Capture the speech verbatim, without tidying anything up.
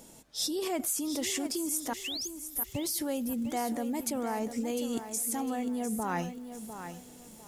He had seen the shooting star, persuaded that the meteorite lay somewhere nearby.